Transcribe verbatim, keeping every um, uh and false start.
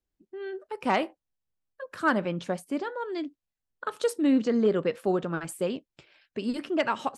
mm, okay, I'm kind of interested. I'm on, the, I've just moved a little bit forward on my seat, but you can get that hot